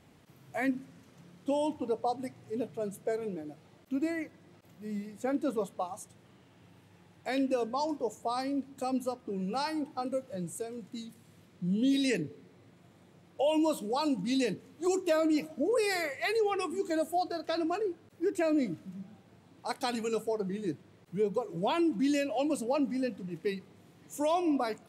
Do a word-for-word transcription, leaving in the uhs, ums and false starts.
and told to the public in a transparent manner. Today, the sentence was passed, and the amount of fine comes up to nine hundred seventy million, almost one billion. You tell me, who, any one of you can afford that kind of money? You tell me. I can't even afford a billion. We have got one billion, almost one billion to be paid from my